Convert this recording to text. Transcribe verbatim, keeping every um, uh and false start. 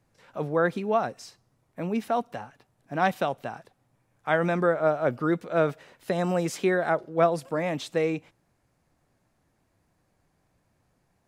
of where he was. And we felt that, and I felt that. I remember a, a group of families here at Wells Branch, they